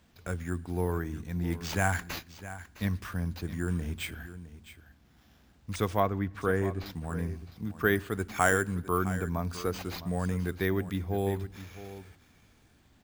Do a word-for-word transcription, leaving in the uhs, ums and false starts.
of your glory in the exact imprint of your nature. And so, Father, we pray this morning, we pray for the tired and burdened amongst us this morning, that they would behold